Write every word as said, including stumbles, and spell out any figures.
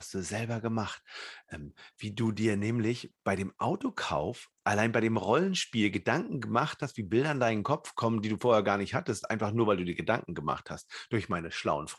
hast du selber gemacht, ähm, wie du dir nämlich bei dem Autokauf, allein bei dem Rollenspiel Gedanken gemacht hast, wie Bilder in deinen Kopf kommen, die du vorher gar nicht hattest, einfach nur, weil du dir Gedanken gemacht hast, durch meine schlauen